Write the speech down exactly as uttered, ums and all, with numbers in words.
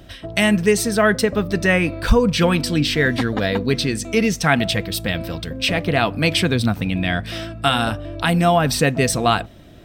And this is our tip of the day, co-jointly shared your way, which is, it is time to check your spam filter. Check it out. Make sure there's nothing in there. Uh, I know I've said this a lot.